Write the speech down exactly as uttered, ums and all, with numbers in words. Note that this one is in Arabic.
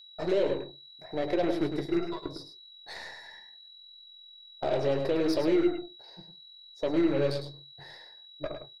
ليه؟ احنا كده مش متفقين خالص. زملكاوي صميم. صميم يا باشا.